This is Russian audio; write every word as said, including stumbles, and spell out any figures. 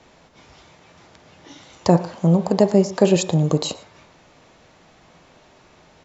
так, а ну-ка давай скажи что-нибудь.